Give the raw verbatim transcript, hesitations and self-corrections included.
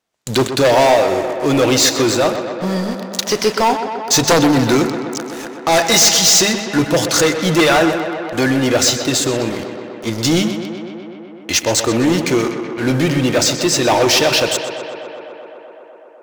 doctorat honoris causa. Mmh. C'était quand? C'était en deux mille deux, a esquissé le portrait idéal de l'université selon lui. Il dit, et je pense comme lui, que le but de l'université, c'est la recherche absolue.